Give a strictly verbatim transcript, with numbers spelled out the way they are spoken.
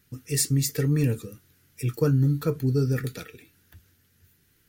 es míster Miracle, el cual nunca pudo derrotarle.